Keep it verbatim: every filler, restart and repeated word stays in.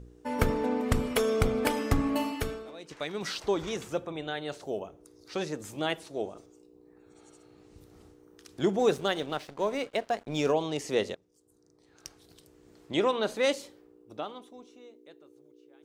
Давайте поймем, что есть запоминание слова. Что значит знать слово? Любое знание в нашей голове – это нейронные связи. Нейронная связь в данном случае – это звучание.